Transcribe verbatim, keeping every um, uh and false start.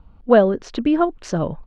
Well, it's to be hoped so.